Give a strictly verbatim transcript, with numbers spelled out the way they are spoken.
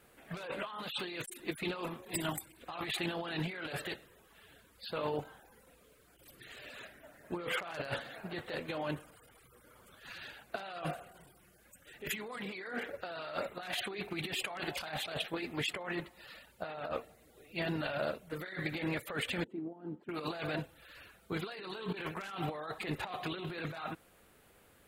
But honestly, if, if you know, you know, obviously no one in here left it. So we'll try to get that going. Uh, if you weren't here uh, last week, we just started the class last week. We started uh, in uh, the very beginning of First Timothy one through eleven. We've laid a little bit of groundwork and talked a little bit about